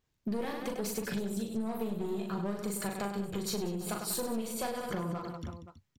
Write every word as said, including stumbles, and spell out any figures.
Durante queste crisi, nuove idee, a volte scartate in precedenza, sono messe alla prova.